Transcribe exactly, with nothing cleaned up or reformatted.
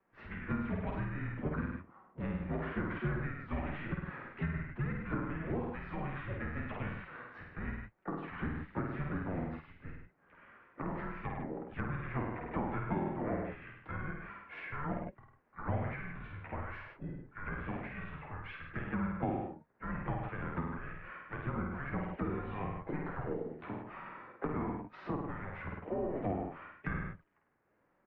Si celles-ci ont posé des problèmes, on en cherchait les origines. Quelle était la mémoire des origines des Étrusques? C'était un sujet qui passionnait dans l'Antiquité. Alors justement, il y avait déjà tout un débat dans l'Antiquité sur l'origine des Étrusques ou les origines des Étrusques. Et il n'y avait pas une doctrine aveuglée, mais il y avait plusieurs thèses concurrentes. Alors, ça peut en surprendre.